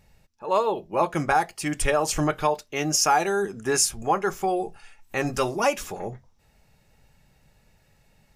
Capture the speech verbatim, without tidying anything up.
Hello, welcome back to Tales from Occult Insider, this wonderful and delightful